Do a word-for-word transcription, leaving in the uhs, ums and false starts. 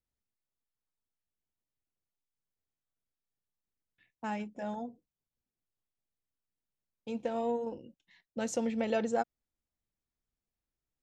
Ah, então, então nós somos melhores